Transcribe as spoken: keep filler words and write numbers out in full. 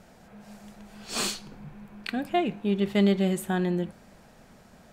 Okay, you defended his son in the